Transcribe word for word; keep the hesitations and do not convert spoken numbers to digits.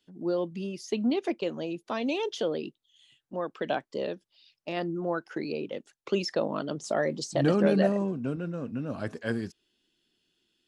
will be significantly financially more productive and more creative. Please go on. I'm sorry. I just had no, to throw no, that no, in. no, no, no, no, no. I, th- I think it's